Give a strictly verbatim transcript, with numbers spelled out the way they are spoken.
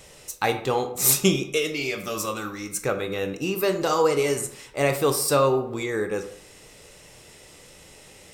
I don't see any of those other reads coming in, even though it is, and I feel so weird as